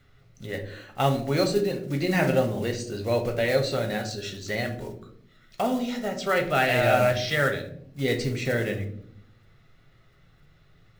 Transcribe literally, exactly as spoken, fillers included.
Yeah. Um, we also didn't we didn't have it on the list as well, but they also announced a Shazam book. Oh yeah, that's right, by uh, uh, Sheridan. Yeah, Tim Sheridan.